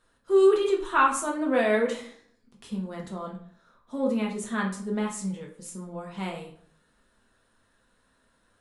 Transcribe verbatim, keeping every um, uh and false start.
"Who did you pass on the road?" the king went on, holding out his hand to the messenger for some more hay.